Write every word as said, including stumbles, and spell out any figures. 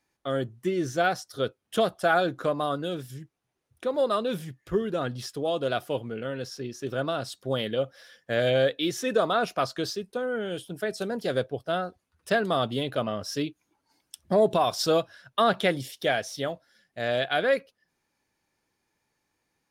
un désastre total comme on a vu, comme on en a vu peu dans l'histoire de la Formule un. Là, c'est, c'est vraiment à ce point-là. Euh, et c'est dommage parce que c'est, un, c'est une fin de semaine qui avait pourtant tellement bien commencé. On part ça en qualification euh, avec